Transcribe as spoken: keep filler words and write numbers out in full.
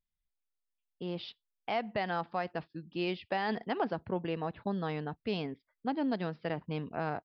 És ebben a fajta függésben nem az a probléma, hogy honnan jön a pénz. Nagyon-nagyon szeretném uh,